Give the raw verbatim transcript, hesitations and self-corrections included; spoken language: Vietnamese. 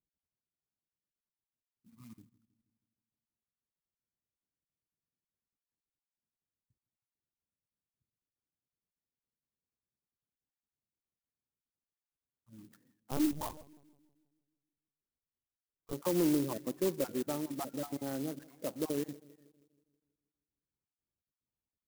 Ừm. Ừm. Ờ, không, mình mình hỏi một chút bởi vì đang bạn đang, a, nhắc cặp đôi ấy.